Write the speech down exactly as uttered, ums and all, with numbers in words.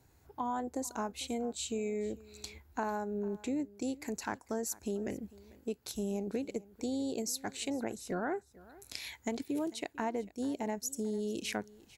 on this option to um, do the contactless payment. You can read the instruction right here, and if you want to add the N F C short